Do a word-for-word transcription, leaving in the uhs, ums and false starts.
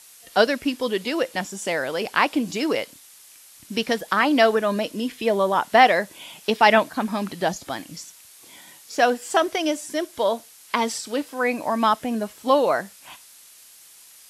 other people to do it necessarily. I can do it because I know it'll make me feel a lot better if I don't come home to dust bunnies. So something as simple as Swiffering or mopping the floor